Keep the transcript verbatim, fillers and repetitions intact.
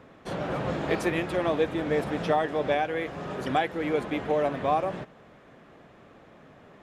It's an internal lithium-based rechargeable battery. There's a micro U S B port on the bottom.